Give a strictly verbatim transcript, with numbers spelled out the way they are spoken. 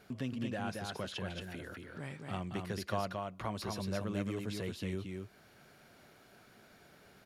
I think you need to ask this question out of fear. Right, right. Um, because, um, because God, God promises He'll never leave you or forsake you.